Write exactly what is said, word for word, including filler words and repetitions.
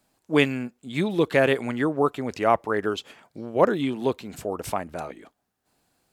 When you look at it and when you're working with the operators, what are you looking for to find value?